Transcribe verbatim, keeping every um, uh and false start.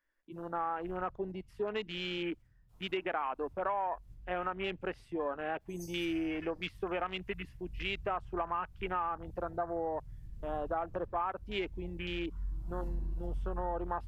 in una, in una condizione di, di degrado, però è una mia impressione, eh, quindi l'ho visto veramente di sfuggita sulla macchina mentre andavo eh, da altre parti, e quindi non, non sono rimasto